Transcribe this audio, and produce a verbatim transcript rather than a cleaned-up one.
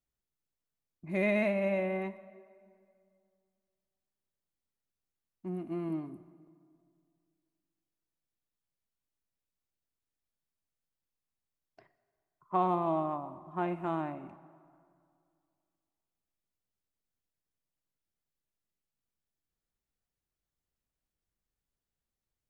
へえ。うんうん。はあ、はいはい。